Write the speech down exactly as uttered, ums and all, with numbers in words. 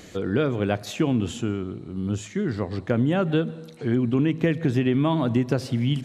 L'œuvre et l'action de ce monsieur, Georges Camiade, je vais vous donner quelques éléments d'état civil